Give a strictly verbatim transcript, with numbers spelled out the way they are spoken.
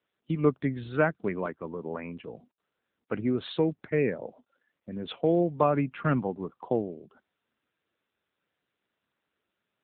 He looked exactly like a little angel, but he was so pale, and his whole body trembled with cold.